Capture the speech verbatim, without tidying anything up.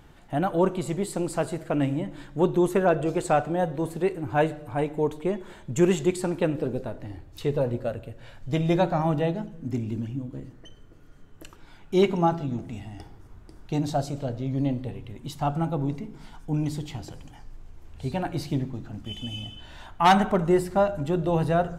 है ना, और किसी भी संघ शासित का नहीं है, वो दूसरे राज्यों के साथ में या दूसरे हाई हाई कोर्ट के ज्यूरिसडिक्शन के अंतर्गत आते हैं, क्षेत्राधिकार के। दिल्ली का कहाँ हो जाएगा, दिल्ली में ही होगा। एकमात्र यूटी है, केंद्र शासित राज्य, यूनियन टेरिटरी। स्थापना कब हुई थी, उन्नीस सौ छियासठ में, ठीक है ना, इसकी भी कोई खंडपीठ नहीं है। आंध्र प्रदेश का जो दो हज़ार